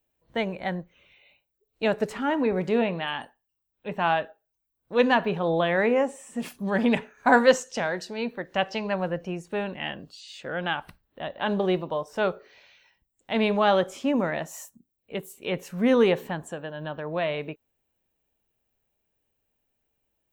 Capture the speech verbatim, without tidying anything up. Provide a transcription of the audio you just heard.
thing. And, you know, at the time we were doing that, we thought, wouldn't that be hilarious if Marine Harvest charged me for touching them with a teaspoon? And sure enough, unbelievable. So, I mean, while it's humorous, it's it's really offensive in another way.